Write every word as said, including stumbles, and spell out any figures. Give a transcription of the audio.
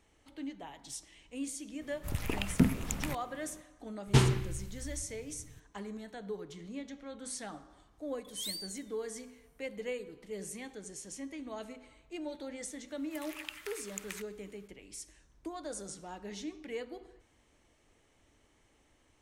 oportunidades. Em seguida, vencimento de obras com novecentos e dezesseis, alimentador de linha de produção com oitocentos e doze, pedreiro trezentos e sessenta e nove e motorista de caminhão duzentos e oitenta e três. Todas as vagas de emprego